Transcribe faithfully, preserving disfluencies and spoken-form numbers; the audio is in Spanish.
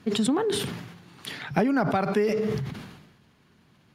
derechos humanos. Hay una parte